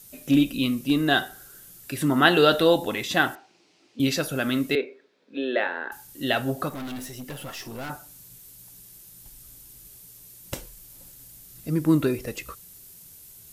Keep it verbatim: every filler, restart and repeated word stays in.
clic y entienda que su mamá lo da todo por ella y ella solamente la, la busca cuando necesita su ayuda. Es mi punto de vista, chicos.